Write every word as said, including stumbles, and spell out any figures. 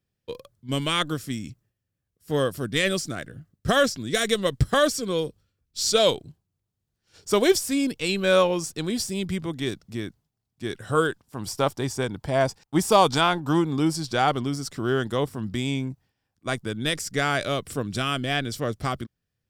mammography for, for Daniel Snyder. Personally, you got to give him a personal show. So we've seen emails and we've seen people get get get hurt from stuff they said in the past. We saw John Gruden lose his job and lose his career and go from being like the next guy up from John Madden as far as popularity.